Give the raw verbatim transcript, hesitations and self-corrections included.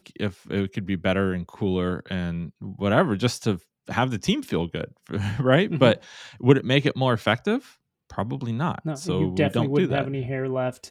if it could be better and cooler and whatever, just to have the team feel good, right? Mm-hmm. But would it make it more effective? Probably not. No, so you definitely we don't wouldn't do have any hair left.